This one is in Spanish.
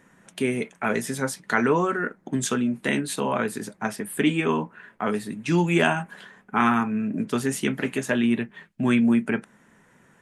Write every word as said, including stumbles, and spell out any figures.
que a veces hace calor, un sol intenso, a veces hace frío, a veces lluvia. Am, entonces siempre hay que salir muy, muy preparado.